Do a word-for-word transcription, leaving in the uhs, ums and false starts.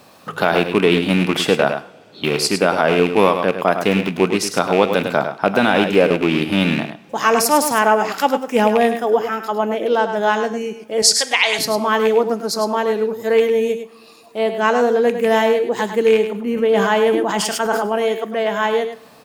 marka ay ku leeyihiin bulshada iyo sida ay ugu qayb qaateen dib u dhiska waddanka haddana ay diyaar ugu yihiin waxa la soo saaraa wax qabadkii haweenka waxaan qabanay ilaa dagaaladii iska dhacay Soomaaliya waddanka Soomaaliya lagu xireeyay ee gaalada la galay waxa galay gabdhii bay ahaayeen waxa shaqada qabanay gabdhay ahaayeen